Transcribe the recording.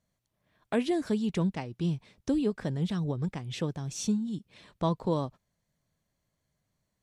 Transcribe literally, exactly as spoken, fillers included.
而任何一种改变都有可能让我们感受到新意，包括